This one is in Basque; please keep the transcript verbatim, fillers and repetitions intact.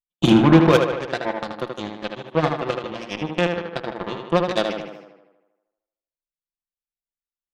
Inguruko herrietako jantokien zerbitzua antolatu nahi genuke bertako produktuak erabiliz.